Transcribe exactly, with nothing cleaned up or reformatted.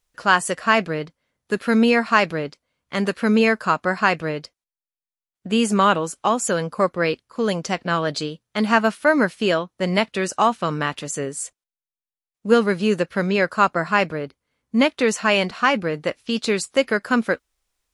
Classic Hybrid, the Premier Hybrid, and the Premier Copper Hybrid. These models also incorporate cooling technology and have a firmer feel than Nectar's all-foam mattresses. We'll review the Premier Copper Hybrid, Nectar's high-end hybrid that features thicker comfort